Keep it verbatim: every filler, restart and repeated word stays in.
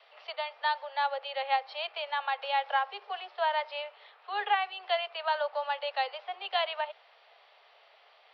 એક્સિડન્ટના ગુના વધી રહ્યા છે, તેના માટે આ ટ્રાફિક પોલીસ દ્વારા જે ફૂલ ડ્રાઇવિંગ કરે તેવા લોકો માટે કાયદેસરની કાર્યવાહી